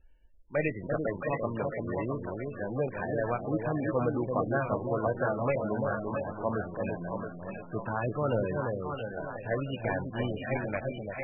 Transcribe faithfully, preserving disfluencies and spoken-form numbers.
ไม่ได้ถึงกับเป็นข้อกำหนดหรือเงื่อนไขอะไรว่าถ้ามีคนมาดูก่อนหน้าสองคนแล้วจะไม่อนุมัติความหลังกันสุดท้ายก็เลยใช้วิธีการที่ให้